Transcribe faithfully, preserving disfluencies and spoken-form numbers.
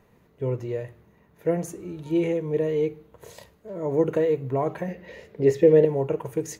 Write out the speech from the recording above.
जोड़ दिया है। फ्रेंड्स ये है मेरा एक वुड का एक ब्लॉक है जिस पे मैंने मोटर को फिक्स